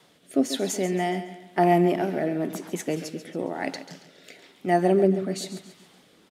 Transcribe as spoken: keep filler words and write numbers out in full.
phosphorus in there, and then the other element is going to be chloride. Now the number in the question